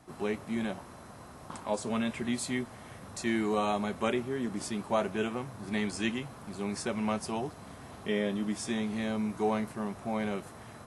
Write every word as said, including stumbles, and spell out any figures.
Blake Bunnell. Also want to introduce you to uh, my buddy here. You'll be seeing quite a bit of him. His name's Ziggy. He's only seven months old, and you'll be seeing him going from a point of